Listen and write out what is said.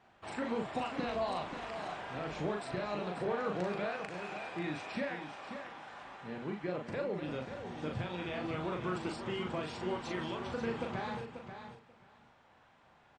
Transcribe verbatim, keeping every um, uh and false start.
Stribble fought that off. Now Schwartz down in the corner. Horvat is checked. And we've got a penalty. The, the penalty handler. What a burst of speed by Schwartz here. Looks to make the pass.